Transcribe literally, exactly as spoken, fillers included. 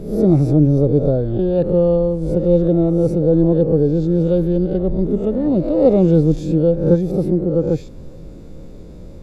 Dzwonię, zapytają. Jako sekretarz generalny O S D nie mogę powiedzieć, że nie zrealizujemy tego punktu programu. To uważam, że jest uczciwe też i w stosunku do kościoła.